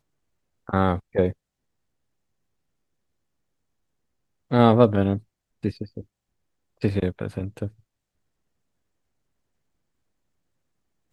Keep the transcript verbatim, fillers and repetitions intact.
Ah, ok. Ah, va bene. Sì, sì, sì. Sì, sì, è presente.